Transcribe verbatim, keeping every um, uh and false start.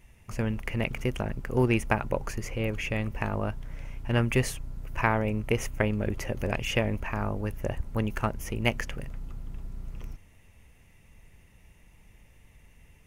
are connected, like all these back boxes here are sharing power, and I'm just powering this frame motor, but that's sharing power with the one you can't see next to it.